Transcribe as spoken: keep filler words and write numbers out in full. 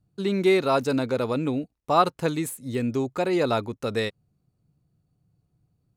ಕಾಲಿಂಗೇ ರಾಜನಗರವನ್ನು ಪಾರ್ಥಲಿಸ್ ಎಂದು ಕರೆಯಲಾಗುತ್ತದೆ.